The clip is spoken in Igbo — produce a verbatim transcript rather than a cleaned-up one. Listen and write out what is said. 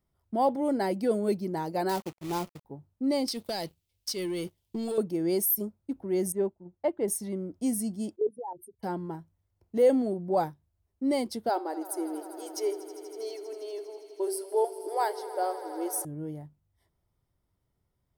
ma ọ bụrụ na gị onwe gị na-aga n'akụkụ n'akụkụ. Nne Nchịkwa chere nwa oge wee sị, i kwuru eziokwu, ekwesịrị m izi gị ezi atụ ka mma, lee m ugbu a. Nne Nchịkwa malitere ije n'ihu n'ihu ozugbo nwa Nchịkwa ahụ wee soro ya.